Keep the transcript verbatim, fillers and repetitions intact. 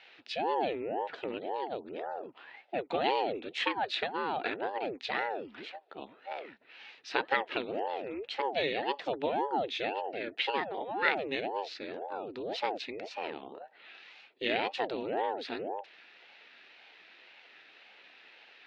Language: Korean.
저는 클로닝이더군요. 고객님도 최고 최고 엠알엔 짱 하셨고 사팔팔구님 천대 여기 더 모이고 지역인데 피가 너무 많이 내려갔어요. 우산 챙기세요. 예, 저도 오늘 우선